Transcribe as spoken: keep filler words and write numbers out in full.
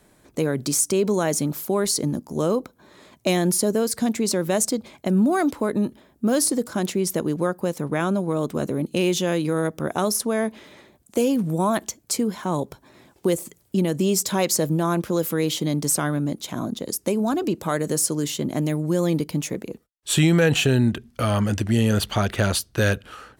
They are a destabilizing force in the globe. And so those countries are vested. And more important, most of the countries that we work with around the world, whether in Asia, Europe, or elsewhere, they want to help with, you know, these types of non-proliferation and disarmament challenges. They want to be part of the solution, and they're willing to contribute. So you mentioned um, at the beginning of this podcast that